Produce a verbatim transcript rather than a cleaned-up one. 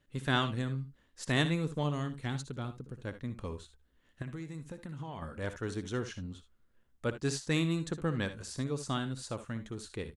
He found him, standing with one arm cast about the protecting post, and breathing thick and hard after his exertions, but disdaining to permit a single sign of suffering to escape.